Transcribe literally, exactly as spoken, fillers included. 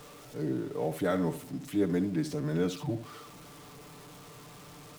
øh, og fjerne nogle flere ventelister, end man ellers kunne.